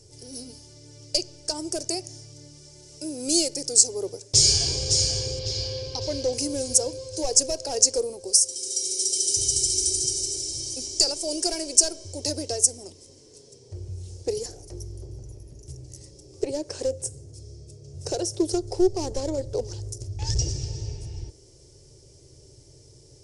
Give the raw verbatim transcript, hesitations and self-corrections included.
एक काम करते, मी येते तुझ्या बरोबर. आपण दोघी मिळून जाऊ. तू अजिबात काळजी करू नकोस. त्याला फोन कर आणि विचार कुठे भेटायचं म्हणून. प्रिया, प्रिया खरंच खरंच तुझा खूप आधार वाटतो मला.